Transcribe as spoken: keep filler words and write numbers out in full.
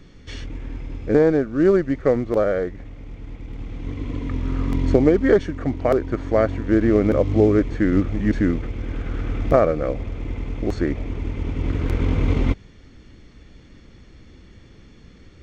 and then it really becomes a lag. So maybe I should compile it to Flash video and then upload it to YouTube. I don't know. We'll see.